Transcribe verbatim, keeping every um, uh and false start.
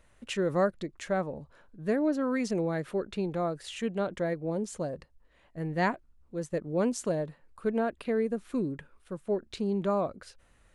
Picture of Arctic travel, there was a reason why fourteen dogs should not drag one sled, and that was that one sled could not carry the food for fourteen dogs.